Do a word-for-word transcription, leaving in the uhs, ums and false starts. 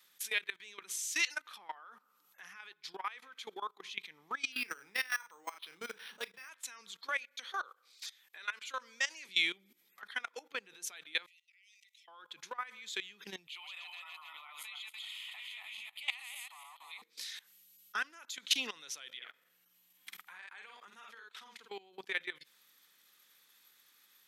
It's the idea of being able to sit in a car and have it drive her to work where she can read or nap or watch a movie. Like, that sounds great to her. And I'm sure many of you are kind of open to this idea of having a car to drive you so you can enjoy that relaxation. As you, as you guess, probably, I'm not too keen on this idea. I, I don't, I'm not very comfortable with the idea of